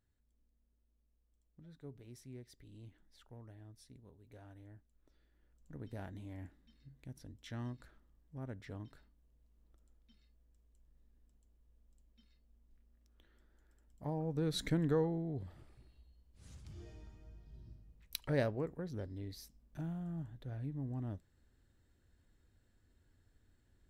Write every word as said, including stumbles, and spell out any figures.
We'll just go base E X P, scroll down, see what we got here. What do we got in here? Got some junk, a lot of junk. All this can go. Oh yeah, what? Where's that news? Uh, do I even want to?